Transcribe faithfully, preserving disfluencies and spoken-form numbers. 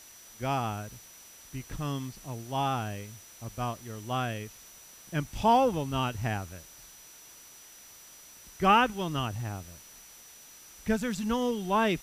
God becomes a lie about your life. And Paul will not have it. God will not have it. Because there's no life.